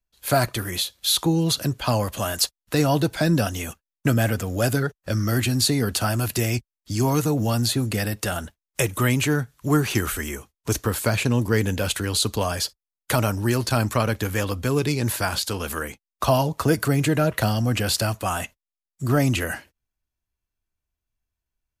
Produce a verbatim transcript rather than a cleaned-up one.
Factories, schools, and power plants, they all depend on you. No matter the weather, emergency, or time of day, you're the ones who get it done. At Grainger, we're here for you with professional-grade industrial supplies. Count on real-time product availability and fast delivery. Call, click Grainger dot com, or just stop by. Grainger.